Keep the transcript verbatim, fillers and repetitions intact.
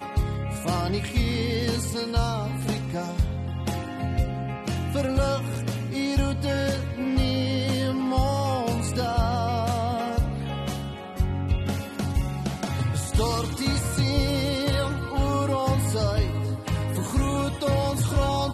Van die gees in Afrika, verlig die route, neem ons daar. Stort die see oor ons uit, vergroot ons grond